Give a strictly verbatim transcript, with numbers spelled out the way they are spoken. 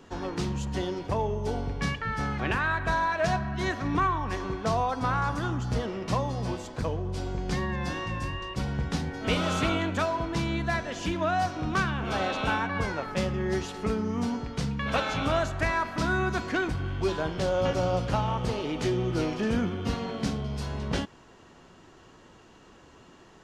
On the roosting pole. When I got up this morning, Lord, my roosting pole was cold. Medicine told me that she was mine last night when the feathers flew, but she must have flew the coop with another cocky doodle-doo.